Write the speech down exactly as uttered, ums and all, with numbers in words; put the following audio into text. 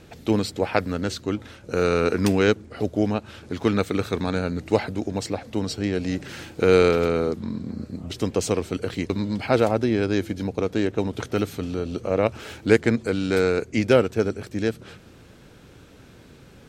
تونس توحدنا الناس كل، آه النواب، حكومة، الكلنا في الآخر معناها نتوحدوا ومصلحة تونس هي اللي آه باش تنتصر في الأخير. حاجة عادية هذه في ديمقراطية كونه تختلف الآراء، لكن إدارة هذا الاختلاف